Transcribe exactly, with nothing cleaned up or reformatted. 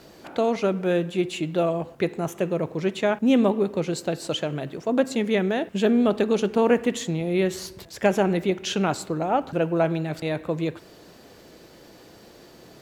To, żeby dzieci do piętnastego roku życia nie mogły korzystać z social mediów. Obecnie wiemy, że mimo tego, że teoretycznie jest wskazany wiek trzynastu lat w regulaminach jako wiek